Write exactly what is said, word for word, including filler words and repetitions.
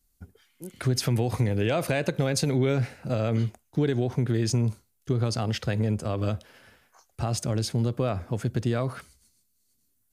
Kurz vom Wochenende. Ja, Freitag neunzehn Uhr, ähm, gute Wochen gewesen, durchaus anstrengend, aber passt alles wunderbar. Hoffe ich bei dir auch.